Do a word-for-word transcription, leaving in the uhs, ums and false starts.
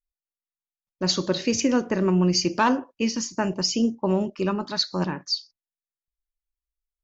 La superfície del terme municipal és de setanta-cinc coma un quilòmetres quadrats.